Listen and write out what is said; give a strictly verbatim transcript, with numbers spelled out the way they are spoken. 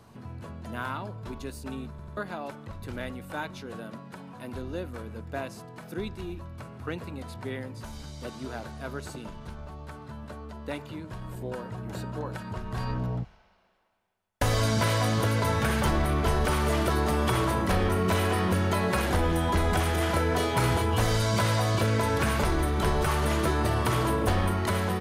Now, we just need your help to manufacture them and deliver the best three D printing experience that you have ever seen. Thank you for your support.